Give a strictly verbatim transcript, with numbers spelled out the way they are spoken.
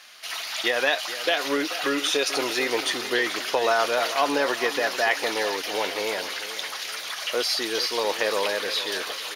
Yeah, that that root root system's even too big to pull out. I'll never get that back in there with one hand. Let's see this little head of lettuce here.